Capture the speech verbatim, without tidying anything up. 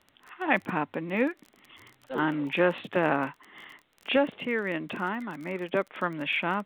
Hi, Papa Newt. Hello. I'm just uh, just here in time. I made it up from the shop